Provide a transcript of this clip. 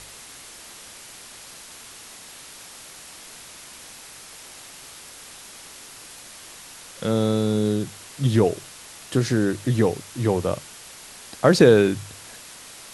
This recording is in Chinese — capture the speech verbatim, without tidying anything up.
呃，有，就是有有的，而且